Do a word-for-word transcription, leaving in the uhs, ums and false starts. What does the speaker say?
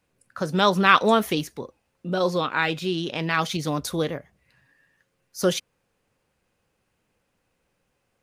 because Mel's not on Facebook. Mel's on I G, and now she's on Twitter. So she